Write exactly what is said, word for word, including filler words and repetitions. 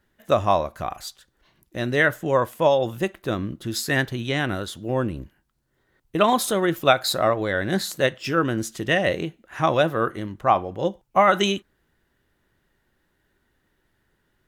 the Holocaust, and therefore fall victim to Santayana's warning. It also reflects our awareness that Germans today, however improbable, are the